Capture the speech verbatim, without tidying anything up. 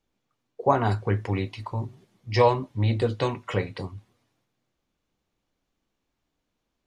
Qua nacque il politico John Middleton Clayton.